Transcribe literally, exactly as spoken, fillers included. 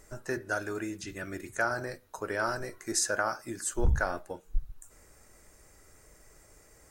Dalle origini americane, coreane che sarà il suo capo.